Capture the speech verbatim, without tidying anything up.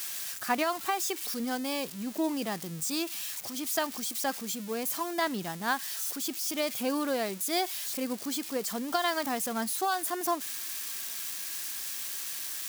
가령 팔십구 년에 유공이라든지 구십삼, 구십사, 구십오에 성남이라나 구십칠에 대우로얄즈 그리고 구십구에 전관왕을 달성한 수원 삼성